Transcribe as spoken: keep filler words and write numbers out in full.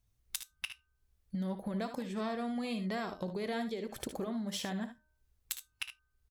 Nokunda kujwara omwenda ogw'erangi erikutukura omu mushana?